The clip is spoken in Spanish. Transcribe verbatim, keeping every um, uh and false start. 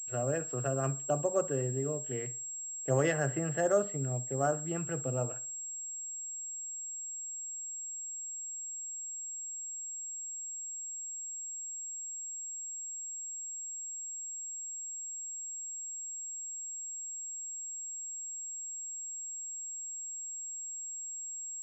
¿sabes? O sea, tam- tampoco te digo que, que vayas así en cero, sino que vas bien preparada.